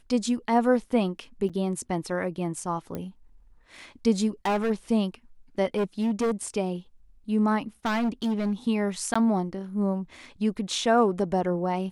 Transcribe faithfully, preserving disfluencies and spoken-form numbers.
"Did you ever think," began Spencer again softly, "did you ever think that if you did stay, you might find even here someone to whom you could show the better way?